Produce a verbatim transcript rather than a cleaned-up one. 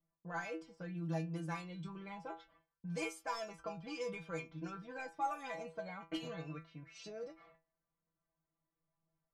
right? So you like designer jewelry and such. This time is completely different. You know, if you guys follow me on Instagram, which you should,